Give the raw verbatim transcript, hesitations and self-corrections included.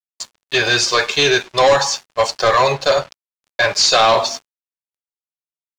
It is located north of Toronto and south